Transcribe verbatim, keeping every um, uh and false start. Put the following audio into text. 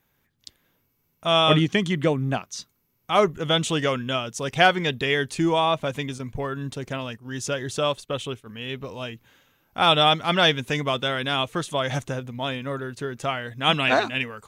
Uh, or do you think you'd go nuts? I would eventually go nuts. Like having a day or two off, I think is important to kind of like reset yourself, especially for me. But like, I don't know. I'm I'm not even thinking about that right now. First of all, you have to have the money in order to retire. Now I'm not even anywhere